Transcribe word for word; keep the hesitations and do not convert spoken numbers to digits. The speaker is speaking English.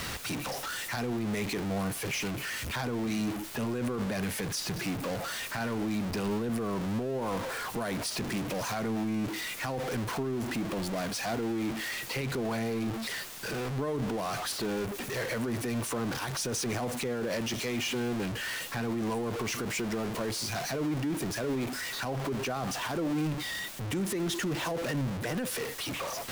people? How do we make it more efficient? How do we deliver benefits to people? How do we deliver more rights to people? How do we help improve people's lives? How do we take away uh, roadblocks to everything from accessing healthcare to education? And how do we lower prescription drug prices? How, how do we do things? How do we help with jobs? How do we do things to help and benefit people?